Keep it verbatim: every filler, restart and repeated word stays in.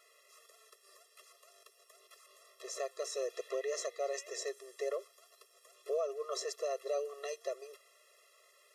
Te sacas, eh, te podría sacar este set entero, o algunos esta Dragon Knight también